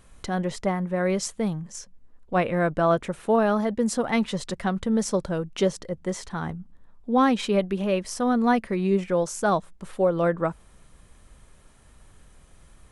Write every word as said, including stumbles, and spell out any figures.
to understand various things, why Arabella Trefoil had been so anxious to come to Mistletoe just at this time, why she had behaved so unlike her usual self before Lord Ruff.